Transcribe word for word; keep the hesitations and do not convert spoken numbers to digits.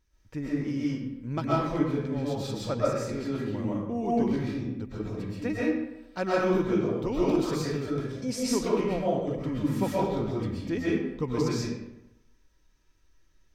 tes macroéléments ne sont pas des secteurs qui ont un haut degré de productivité, alors que d'autres secteurs historiquement ont une forte productivité, comme le C C.